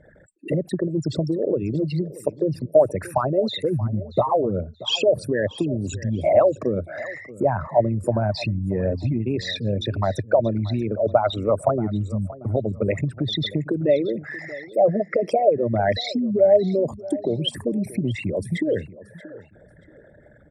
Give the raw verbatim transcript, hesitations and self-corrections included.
Je hebt natuurlijk een interessante rol erin, want je zit op het patent van Ortec Finance. Hè. Die bouwen software tools die helpen ja, alle informatie uh, die er is, uh, zeg maar, te kanaliseren op basis waarvan je dus dan bijvoorbeeld beleggingsbeslissingen kunt nemen. Ja, hoe kijk jij er dan naar? Zie jij nog toekomst voor die financieel adviseur?